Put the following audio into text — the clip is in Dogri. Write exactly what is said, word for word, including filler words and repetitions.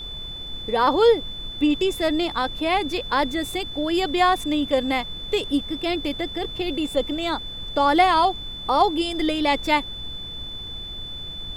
राहुल! पी.टी. सर ने आखेआ ऐ जे अज्ज असें कोई अभ्यास नेईं करना ऐ ते इक घैंटे तक्कर खेढी सकने आं! तौले आओ, आओ गेंद लेई लैचै!